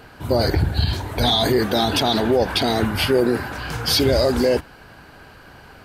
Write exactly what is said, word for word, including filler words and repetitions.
Like down here, downtown, to walk time, you feel me? See that ugly ass